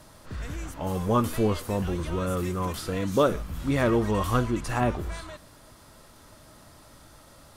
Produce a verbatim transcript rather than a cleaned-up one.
Um, one forced fumble as well, you know what I'm saying? But we had over one hundred tackles.